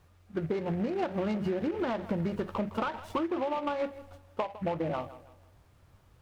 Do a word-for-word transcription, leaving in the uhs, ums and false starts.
Er binnen meer lingeriemerken die het contract sluiten willen met het topmodel.